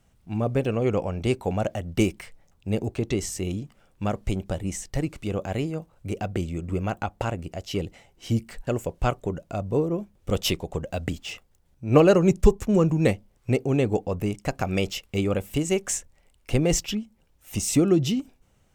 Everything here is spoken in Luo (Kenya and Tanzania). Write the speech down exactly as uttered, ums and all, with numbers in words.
ma bende noyudo ondiko mar adek ne okete sei mar piny Paris tarik piero ariyo gi abiriyo dwe mar apar gi achiel hik eluf apar kod aboro prochiko kod abich. Nolero ni thoth mwandune ne onego odhi kaka mich e yore physics, chemistry, physiology,